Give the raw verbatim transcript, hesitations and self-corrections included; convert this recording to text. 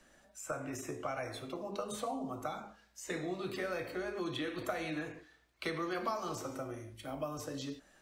saber separar isso. Eu tô contando só uma, tá? Segundo que, que o Diego tá aí, né? Quebrou minha balança também. Tinha uma balança de...